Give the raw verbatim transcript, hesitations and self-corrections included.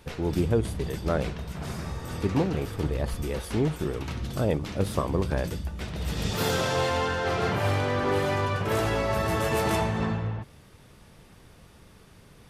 will be hosted at night. Good morning from the S B S newsroom. I'm Assam Al-Ghad.